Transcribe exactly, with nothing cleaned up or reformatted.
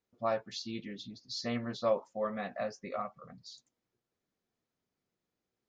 Multiply procedures use the same result format as the operands.